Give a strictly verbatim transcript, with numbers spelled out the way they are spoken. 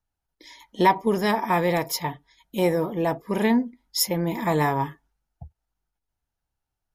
Lapur da aberatsa edo lapurren seme-alaba.